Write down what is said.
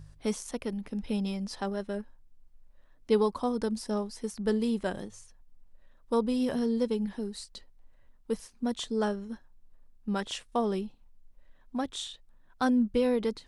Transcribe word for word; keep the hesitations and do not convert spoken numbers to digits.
his second companions, however, they will call themselves his believers, will be a living host, with much love, much folly, much unbearded